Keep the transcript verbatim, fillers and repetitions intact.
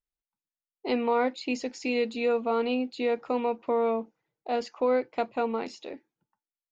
In March, he succeeded Giovanni Giacomo Porro as court kapellmeister.